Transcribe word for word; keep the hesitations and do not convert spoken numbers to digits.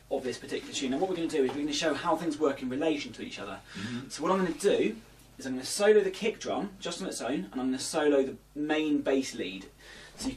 of this particular tune. And what we're going to do is we're going to show how things work in relation to each other. Mm-hmm. So what I'm going to do is I'm going to solo the kick drum just on its own, and I'm going to solo the main bass lead. So you